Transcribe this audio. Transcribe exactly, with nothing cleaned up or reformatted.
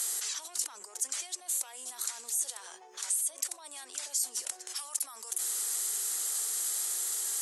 Հաղորդման գործընկերն է Ֆայի նախանուց սրահը, Հասցե Թումանյան երեսունյոթ, հաղորդման գործ